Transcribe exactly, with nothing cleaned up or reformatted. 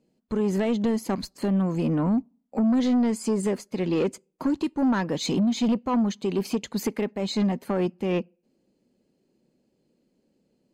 произвежда собствено вино, омъжена си за австралиец. Кой ти помагаше? Имаше ли помощ или всичко се крепеше на твоите